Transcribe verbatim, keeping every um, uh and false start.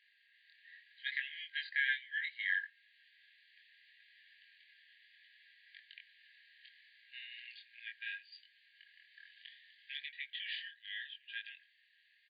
we can move this guy over to here. Mm, something like this. And we can take two short wires, which I don't